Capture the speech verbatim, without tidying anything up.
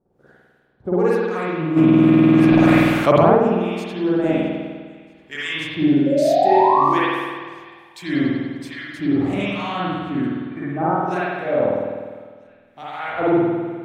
So what does abiding mean? Abiding means to remain. It means to stick with, to, to, to hang on to, to not let go. I, I would